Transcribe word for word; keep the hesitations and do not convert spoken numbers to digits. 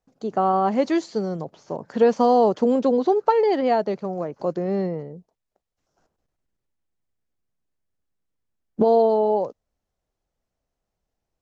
기가 해줄 수는 없어. 그래서 종종 손빨래를 해야 될 경우가 있거든. 뭐,